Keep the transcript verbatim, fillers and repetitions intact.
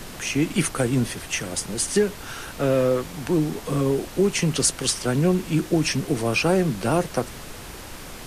вообще, и в Коринфе в частности, был очень распространен и очень уважаем дар так